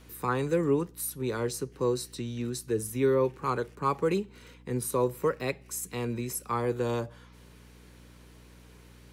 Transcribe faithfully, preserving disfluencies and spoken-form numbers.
find the roots, we are supposed to use the zero product property and solve for x, and these are the